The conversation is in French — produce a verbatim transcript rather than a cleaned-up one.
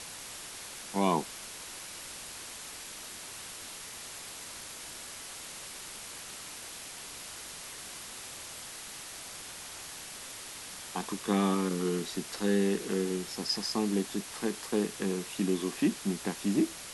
Wow. En tout cas, euh, c'est très, euh, ça, ça semble être très très euh, philosophique, métaphysique.